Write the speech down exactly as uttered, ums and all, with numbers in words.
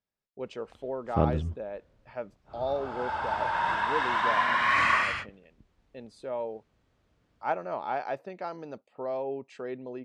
which are four guys Fun. that have all worked out really well, in my opinion. And so, I don't know. I, I think I'm in the pro trade Malik